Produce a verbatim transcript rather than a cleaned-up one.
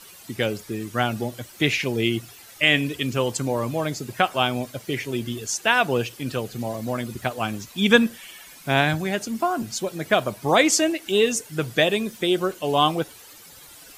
because the round won't officially end until tomorrow morning, so the cut line won't officially be established until tomorrow morning, but the cut line is even. Uh, we had some fun sweating the cut, but Bryson is the betting favorite along with